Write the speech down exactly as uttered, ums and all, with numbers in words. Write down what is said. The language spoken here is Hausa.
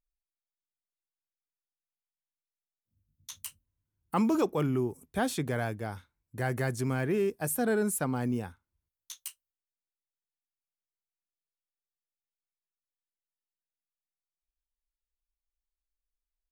An buga ƙwallo ta shiga raga, ga gajimare a sararin samaniya.